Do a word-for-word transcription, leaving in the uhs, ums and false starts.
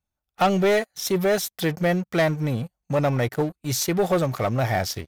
आं बे sewage treatment प्लान्टनि मोनामनायखौ इसेबो हजम खालामनो हायासै!